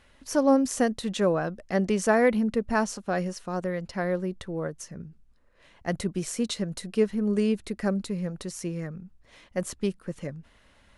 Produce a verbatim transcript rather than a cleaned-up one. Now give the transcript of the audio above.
Absalom sent to Joab, and desired him to pacify his father entirely towards him, and to beseech him to give him leave to come to him to see him, and speak with him.